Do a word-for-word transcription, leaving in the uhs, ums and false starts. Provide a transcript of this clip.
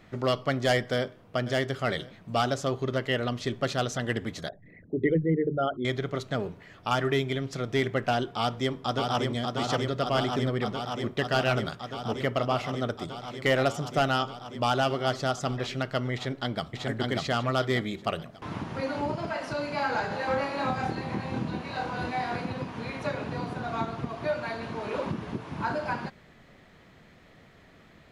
Block panchayat panchayat ഹാളിൽ ബാലസൗഹൃദ കേരളം ശില്പശാല സംഘടിപ്പിച്ചത്. കുട്ടികൾ നേരിടുന്ന ഏതൊരു പ്രശ്നവും ആരുടെയെങ്കിലും ശ്രദ്ധയിൽപ്പെട്ടാൽ ആദ്യം അത് അറിഞ്ഞ് നിശബ്ദത പാലിക്കുന്നവരും കുറ്റക്കാരാണെന്ന് മുഖ്യപ്രഭാഷണം നടത്തി കേരള സംസ്ഥാന ബാലാവകാശ സംരക്ഷണ കമ്മീഷൻ അംഗം അഡ്വക്കേറ്റ് ശ്യാമളാദേവി പറഞ്ഞു. അത്